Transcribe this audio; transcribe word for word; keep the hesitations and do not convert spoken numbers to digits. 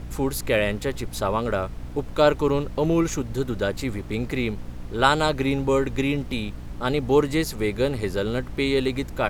Foods केळ्यांच्या चिप्सा वांगडा, उपकार करून अमूल शुध्द दुदाची व्हिपिंग क्रीम, लाना ग्रीनबर्ड ग्रीन टी आनी बोर्जेस वेगन हेझलनट पेय लेगीत काड.